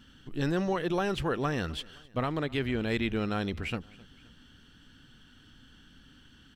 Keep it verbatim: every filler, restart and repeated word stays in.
And then it lands where it lands. But I'm going to give you an eighty to a ninety percent.